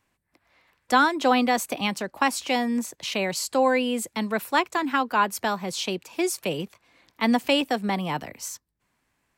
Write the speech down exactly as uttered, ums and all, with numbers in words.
Don joined us to answer questions, share stories, and reflect on how Godspell has shaped his faith and the faith of many others.